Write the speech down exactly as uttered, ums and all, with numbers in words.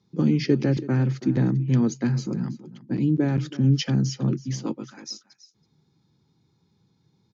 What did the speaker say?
با این شدت برف دیدم یازده سالم بود و این برف تو این چند سال بی سابقه است.